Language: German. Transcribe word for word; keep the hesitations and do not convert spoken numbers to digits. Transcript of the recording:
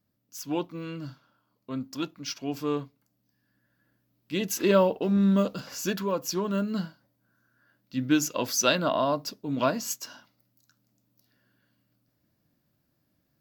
zweiten und dritten Strophe geht es eher um Situationen, die Bis auf seine Art umreißt.